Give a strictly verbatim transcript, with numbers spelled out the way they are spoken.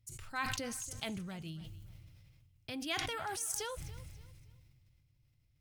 practiced and ready. And yet there are still